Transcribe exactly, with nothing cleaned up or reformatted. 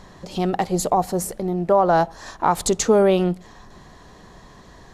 him at his office in Ndola after touring